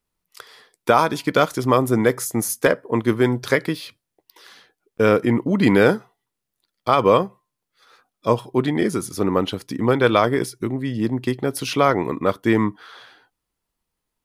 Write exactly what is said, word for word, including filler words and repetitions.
Da hatte ich gedacht, jetzt machen sie den nächsten Step und gewinnen dreckig äh, in Udine. Aber auch Udinese ist so eine Mannschaft, die immer in der Lage ist, irgendwie jeden Gegner zu schlagen. Und nachdem